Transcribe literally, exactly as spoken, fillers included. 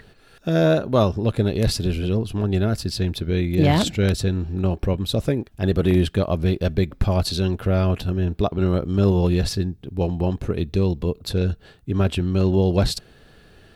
Uh, well, looking at yesterday's results, Man United seem to be uh, yeah. straight in, no problem. So I think anybody who's got a big, a big partisan crowd, I mean, Blackburn were at Millwall yesterday, one one, pretty dull, but uh, imagine Millwall West